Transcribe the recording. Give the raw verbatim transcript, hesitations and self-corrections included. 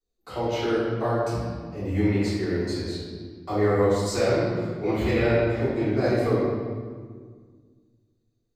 culture, art, and human experiences. I'm your host, Sam. We beginnen in de bijfoto.